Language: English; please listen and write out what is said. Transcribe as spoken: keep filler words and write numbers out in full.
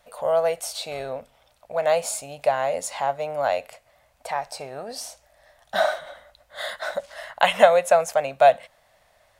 correlates to when I see guys having like tattoos. I know it sounds funny, but